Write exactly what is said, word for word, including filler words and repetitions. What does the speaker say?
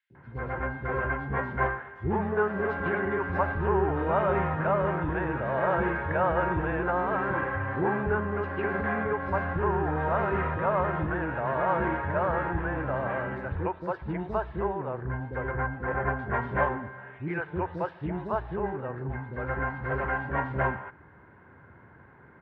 Una noche Dios pasó, ay Carmela, ay Carmela. Una noche Dios pasó, ay Carmela, ay Carmela. Las copas sin vaso, la rumba, la rumba, la rumba, rumba. Y las copas sin vaso, la rumba, la rumba, la rumba, rumba.